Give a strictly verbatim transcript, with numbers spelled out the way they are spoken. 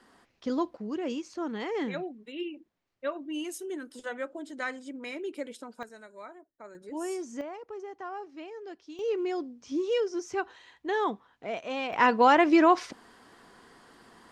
Que loucura isso, né? Eu vi, eu vi isso, menino. Tu já viu a quantidade de meme que eles estão fazendo agora por causa disso? Pois é, pois é, tava vendo aqui, meu Deus do céu. Não, é, é, agora virou